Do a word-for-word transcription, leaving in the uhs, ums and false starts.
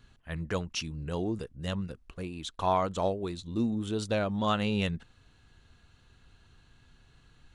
And don't you know that them that plays cards always loses their money and